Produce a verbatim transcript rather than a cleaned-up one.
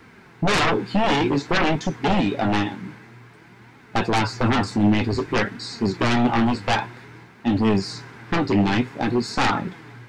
Well, he is going to be a man. At last the huntsman made his appearance, his gun on his back, and his hunting knife at his side.